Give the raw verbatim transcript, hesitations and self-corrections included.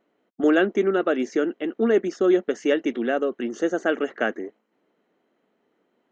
Mulan tiene una aparición en un episodio especial titulado "Princesas al rescate".